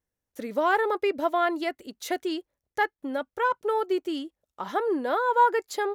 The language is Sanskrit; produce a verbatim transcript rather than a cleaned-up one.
त्रिवारमपि भवान् यत् इच्छति तत् न प्राप्नोदिति अहं न अवागच्छम्।